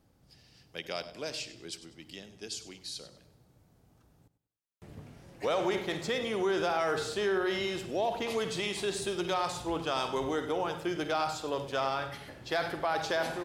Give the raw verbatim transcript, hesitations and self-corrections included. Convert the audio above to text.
May God bless you as we begin this week's sermon. Well, we continue with our series, Walking with Jesus through the Gospel of John, where we're going through the Gospel of John, chapter by chapter.